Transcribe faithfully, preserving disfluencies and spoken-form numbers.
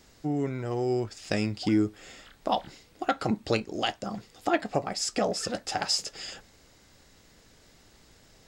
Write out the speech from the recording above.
Oh, no, thank you. Well, what a complete letdown. I thought I could put my skills to the test.